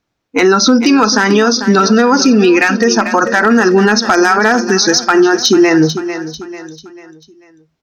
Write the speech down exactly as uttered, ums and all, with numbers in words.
En los últimos años, los nuevos inmigrantes aportaron algunas palabras de su español chileno.